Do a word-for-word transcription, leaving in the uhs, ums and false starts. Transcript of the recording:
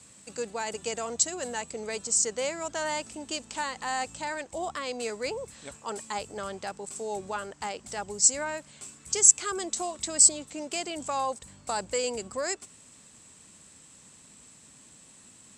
A good way to get onto, and they can register there, or they can give Ka uh, Karen or Amy a ring yep. on eight nine four four, one eight zero zero. Just come and talk to us, and you can get involved by being a group